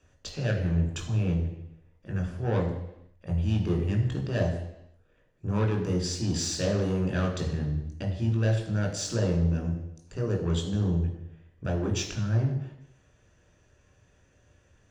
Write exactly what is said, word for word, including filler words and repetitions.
tear him in twain in a ford, and he did him to death. Nor did they cease sallying out to him, and he left not slaying them till it was noon, by which time